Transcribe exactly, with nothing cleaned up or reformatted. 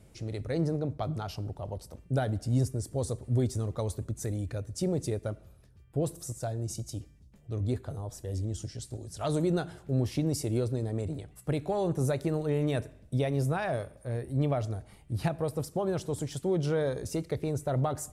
мире брендингом под нашим руководством. Да, ведь единственный способ выйти на руководство пиццерии Ката Тимати — это пост в социальной сети. Других каналов связи не существует. Сразу видно, у мужчины серьезные намерения. В прикол он это закинул или нет, я не знаю, э, неважно. Я просто вспомнил, что существует же сеть кофеин Starbucks,